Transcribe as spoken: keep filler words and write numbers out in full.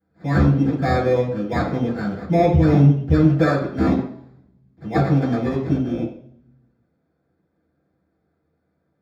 flying to Chicago and watching it on a small plane, planes dark at night, and watching it on my little T V.